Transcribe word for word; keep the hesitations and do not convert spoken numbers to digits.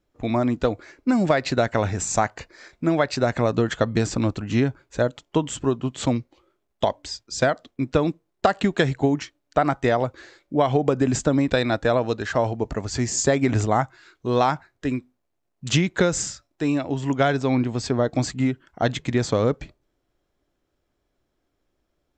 humano, então não vai te dar aquela ressaca, não vai te dar aquela dor de cabeça no outro dia, certo? Todos os produtos são tops, certo? Então tá aqui o Q R Code, tá na tela, o arroba deles também tá aí na tela, eu vou deixar o arroba para vocês, segue eles lá, lá tem dicas, tem os lugares onde você vai conseguir adquirir a sua U P.